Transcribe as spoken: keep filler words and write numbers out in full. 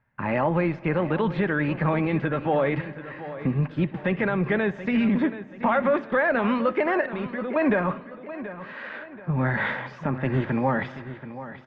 I always get a little jittery going into the void. Keep thinking I'm gonna see Parvos Granum looking in at me through the window. Or something even worse.